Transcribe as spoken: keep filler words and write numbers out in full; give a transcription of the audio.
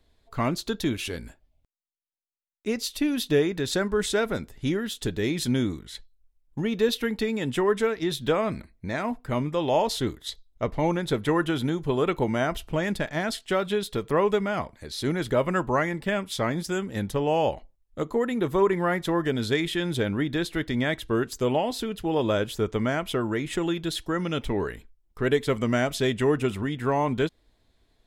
Constitution. It's Tuesday, December seventh. Here's today's news. Redistricting in Georgia is done. Now come the lawsuits. Opponents of Georgia's new political maps plan to ask judges to throw them out as soon as Governor Brian Kemp signs them into law. According to voting rights organizations and redistricting experts, the lawsuits will allege that the maps are racially discriminatory. Critics of the map say Georgia's redrawn districts